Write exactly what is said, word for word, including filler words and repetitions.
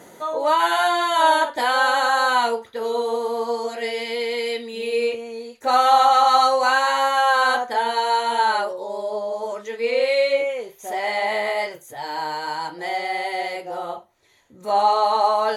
łatał, który mi kołatał u drzwi serca mego.